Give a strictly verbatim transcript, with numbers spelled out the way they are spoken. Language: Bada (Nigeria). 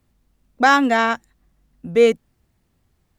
bangga bet